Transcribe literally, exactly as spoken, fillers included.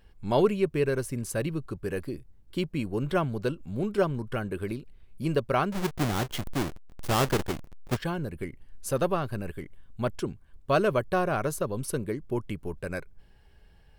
மௌரியப் பேரரசின் சரிவுக்குப் பிறகு, கிபி ஒன்றாம் முதல் மூன்றாம் நூற்றாண்டுகளில் இந்தப் பிராந்தியத்தின் ஆட்சிக்கு சாகர்கள், குஷாணர்கள், சதவாஹனர்கள் மற்றும் பல வட்டார அரச வம்சங்கள் போட்டி போட்டனர்.